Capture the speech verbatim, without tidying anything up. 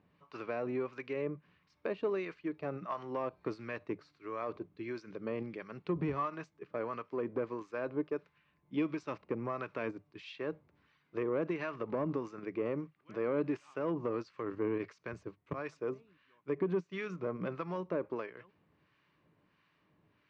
to the value of the game, especially if you can unlock cosmetics throughout it to use in the main game. And to be honest, if I want to play devil's advocate, Ubisoft can monetize it to shit. They already have the bundles in the game. They already sell those for very expensive prices. They could just use them in the multiplayer.